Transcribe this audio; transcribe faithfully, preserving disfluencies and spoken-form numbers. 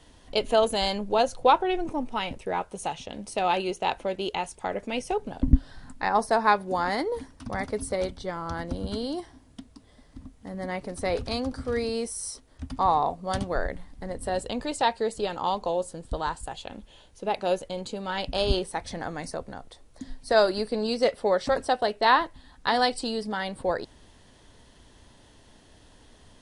It fills in, was cooperative and compliant throughout the session. So I use that for the S part of my SOAP note. I also have one where I could say Johnny, and then I can say increase all, one word. And it says increased accuracy on all goals since the last session. So that goes into my A section of my SOAP note. So you can use it for short stuff like that. I like to use mine for